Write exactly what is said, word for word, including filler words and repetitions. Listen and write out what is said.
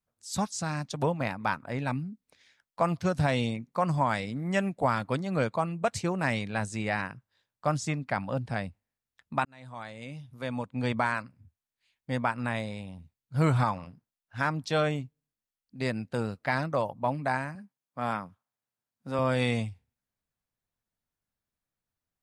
xót xa cho bố mẹ bạn ấy lắm. Con thưa thầy, con hỏi nhân quả của những người con bất hiếu này là gì ạ? À? Con xin cảm ơn thầy. Bạn này hỏi về một người bạn. Người bạn này hư hỏng, ham chơi, điện tử, cá độ, bóng đá, wow. Rồi